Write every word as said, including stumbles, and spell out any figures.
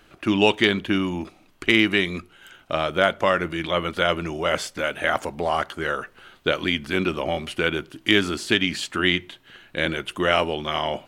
to look into paving uh, that part of eleventh Avenue West, that half a block there that leads into the Homestead. It is a city street, and it's gravel now.